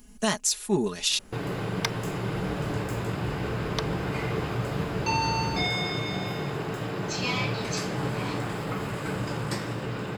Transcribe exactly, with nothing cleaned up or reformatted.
That's foolish.